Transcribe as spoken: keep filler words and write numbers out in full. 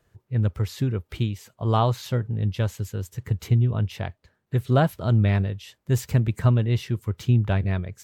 in the pursuit of peace allows certain injustices to continue unchecked. If left unmanaged, this can become an issue for team dynamics